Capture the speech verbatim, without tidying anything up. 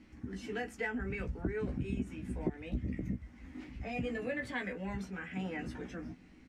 She lets down her milk real easy for me. And in the wintertime, it warms my hands, which are